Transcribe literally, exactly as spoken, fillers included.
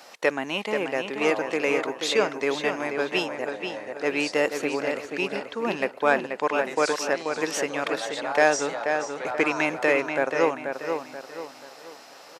De manera el advierte la irrupción de una nueva vida, la vida según el Espíritu, en la cual, por la fuerza del Señor resucitado, experimenta el perdón.